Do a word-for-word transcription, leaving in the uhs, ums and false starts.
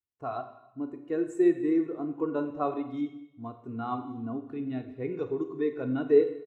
ಮತ್ತು ಕೆಲಸೇ ದೇವ್ರು ಅನ್ಕೊಂಡಂಥವ್ರಿಗೆ ಮತ್ತು ನಾವು ಈ ನೌಕರಿನ್ಯಾಗ ಹೆಂಗೆ ಹುಡುಕ್ಬೇಕನ್ನೋದೇ